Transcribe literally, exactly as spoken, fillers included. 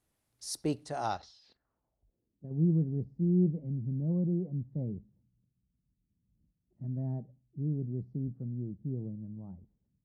Speak to us. That we would receive in humility and faith, and that we would receive from you healing and life.